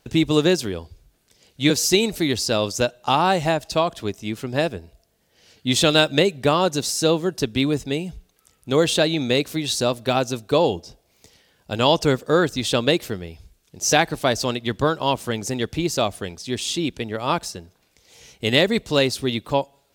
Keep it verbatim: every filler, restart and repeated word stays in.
the people of Israel, you have seen for yourselves that I have talked with you from heaven. You shall not make gods of silver to be with me, nor shall you make for yourself gods of gold. An altar of earth you shall make for me, and sacrifice on it your burnt offerings and your peace offerings, your sheep and your oxen. In every place where you call